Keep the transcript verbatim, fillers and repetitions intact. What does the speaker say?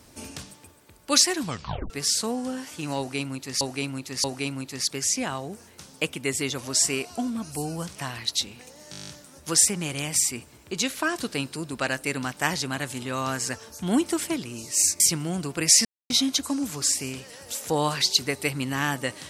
Por ser uma pessoa e um alguém muito, alguém muito, alguém muito especial, é que desejo a você uma boa tarde. Você merece e de fato tem tudo para ter uma tarde maravilhosa, muito feliz. Esse mundo precisa de gente como você, forte, determinada,